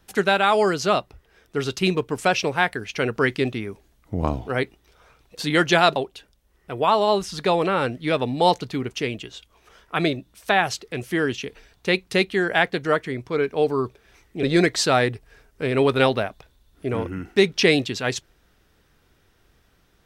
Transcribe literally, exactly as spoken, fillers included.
After that hour is up, there's a team of professional hackers trying to break into you. Wow. Right? So your job out. And while all this is going on, you have a multitude of changes. I mean, fast and furious. Take take your Active Directory and put it over you know, the Unix side, you know, with an L D A P. You know, mm-hmm. big changes. I